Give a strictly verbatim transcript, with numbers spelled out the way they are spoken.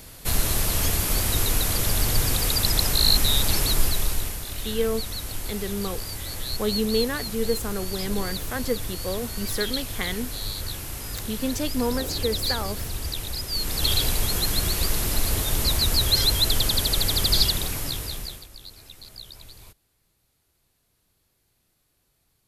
Feel and emote. While you may not do this on a whim or in front of people, you certainly can. You can take moments to yourself